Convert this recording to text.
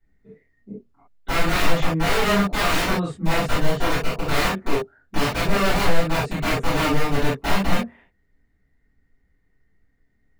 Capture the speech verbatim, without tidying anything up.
Então, meio ano quarenta, nos primeiros semestres da faculdade, porque no primeiro ano, assim, que eu fui aluno depois, né?